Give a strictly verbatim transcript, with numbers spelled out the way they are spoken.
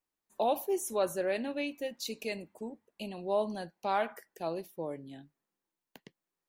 Office was a renovated chicken coop in Walnut Park, California.